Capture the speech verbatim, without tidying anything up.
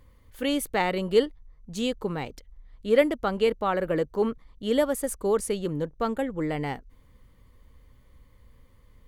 Free ஸ்பேரிங்கில் ஜியு-குமைட் இரண்டு பங்கேற்பாளர்களுக்கும் இலவச score செய்யும் நுட்பங்கள் உள்ளன.